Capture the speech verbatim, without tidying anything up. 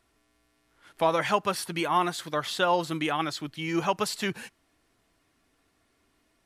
Father, help us to be honest with ourselves and be honest with you. Help us to